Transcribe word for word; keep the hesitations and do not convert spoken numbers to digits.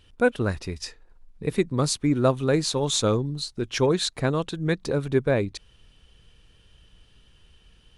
But let it. If it must be Lovelace or Solmes, the choice cannot admit of debate.